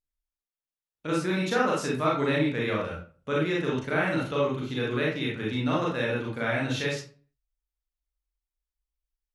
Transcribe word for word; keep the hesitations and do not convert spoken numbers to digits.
Разграничават се два големи периода. Първият е от края на второто хилядолетие преди новата ера до края на шестото.